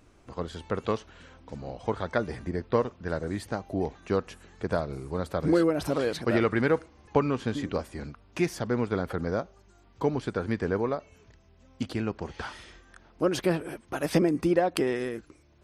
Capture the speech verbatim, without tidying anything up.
mejores expertos, como Jorge Alcalde, director de la revista Quo. George, ¿qué tal? Buenas tardes. Muy buenas tardes. ¿Qué Oye, tal? Lo primero, ponnos en situación. ¿Qué sabemos de la enfermedad? ¿Cómo se transmite el ébola? ¿Y quién lo porta? Bueno, es que parece mentira que